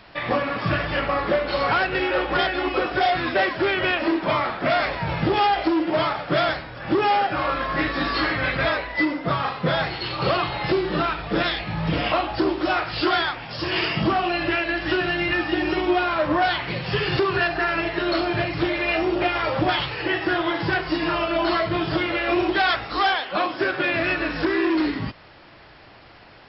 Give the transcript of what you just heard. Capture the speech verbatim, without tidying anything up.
I need a brand new Mercedes, they screaming. Tupac back. What? Tupac back. What? All the bitches screaming that Tupac back. I'm Tupac back. I'm Tupac strapped. Rolling down the city, this is new Iraq. Soon as I hit the hood, they screaming who got whacked. It's a recession on the work, I'm screaming who got cracked. I'm sipping Hennessy.